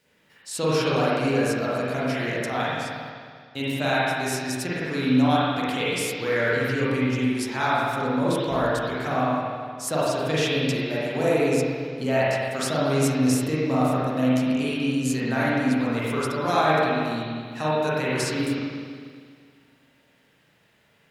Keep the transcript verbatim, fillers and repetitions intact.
social ideas of the country at times. In fact, this is typically not the case, where Ethiopian Jews have, for the most part, become self-sufficient in many ways, yet for some reason the stigma from the nineteen eighties and nineties when they first arrived and the help that they received